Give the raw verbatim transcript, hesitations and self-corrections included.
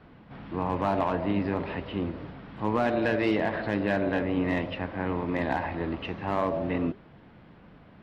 وهو العزيز الحكيم. هو الذي أخرج الذين كفروا من أهل الكتاب من